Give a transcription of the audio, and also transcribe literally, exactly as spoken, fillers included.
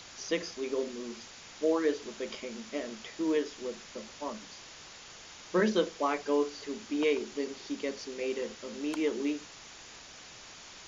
six legal moves, four is with the king, and two is with the pawns. First, if black goes to b eight, then he gets mated immediately.